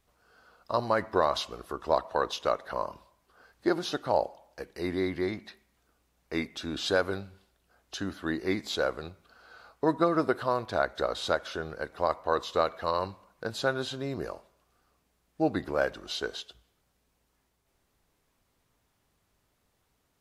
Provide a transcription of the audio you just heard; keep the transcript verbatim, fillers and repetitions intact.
I'm Mike Brossman for clock parts dot com. Give us a call at eight eight eight, eight two seven, two three eight seven or go to the Contact Us section at clock parts dot com and send us an email. We'll be glad to assist.